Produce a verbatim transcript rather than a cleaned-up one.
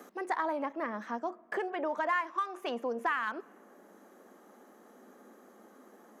มันจะอะไรนักหนาคะก็ขึ้นไปดูก็ได้ห้องสี่ศูนย์สาม